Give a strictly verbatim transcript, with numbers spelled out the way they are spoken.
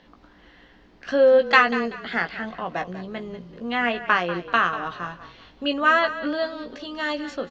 คือการหาทางออกแบบนี้มันง่ายไปหรือเปล่าอะคะมินว่าเรื่องที่ง่ายที่สุด